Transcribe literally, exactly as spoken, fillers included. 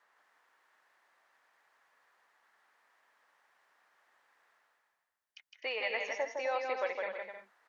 Sí, en ese sentido, sí, por ejemplo.